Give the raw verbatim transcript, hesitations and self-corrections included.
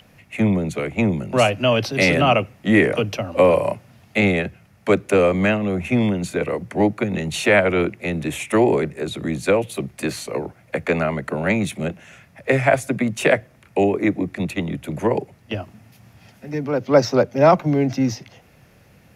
humans are humans. Right, no, it's, it's and, not a yeah, good term. Uh, and, but the amount of humans that are broken and shattered and destroyed as a result of this uh, economic arrangement, it has to be checked or it will continue to grow. Yeah. And then, like, like in our communities,